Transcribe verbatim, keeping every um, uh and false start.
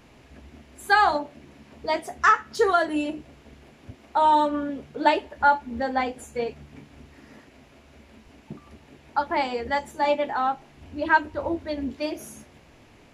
So let's actually um light up the light stick. Okay, let's light it up. We have to open this